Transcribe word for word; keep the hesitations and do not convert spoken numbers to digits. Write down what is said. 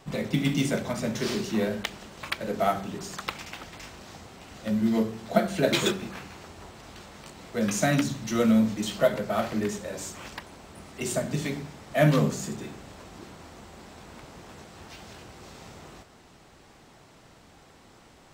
the activities are concentrated here at the Biopolis. And we were quite flattered when Science Journal described the Biopolis as a scientific emerald city.